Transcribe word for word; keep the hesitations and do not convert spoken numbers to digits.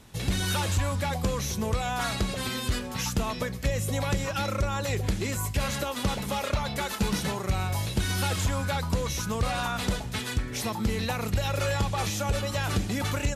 Хочу, как у Шнура, чтобы песни мои орали из каждого двора, как у Шнура. Хочу, как у Шнура, чтоб миллиардеры обожали меня и при